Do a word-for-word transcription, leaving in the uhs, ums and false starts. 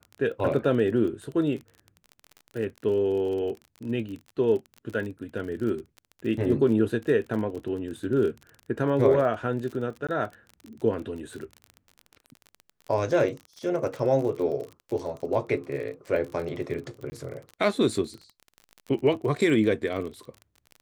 で、はい温める、そこに、えっと、ネギと豚肉炒める、で、うん横に寄せて卵投入する、で、卵はいが半熟になったらご飯投入する。あ、じゃあ一応なんか卵とご飯を分けてフライパンに入れてるってことですよね。あ、そうです、そうです。わ分ける以外ってあるんですか？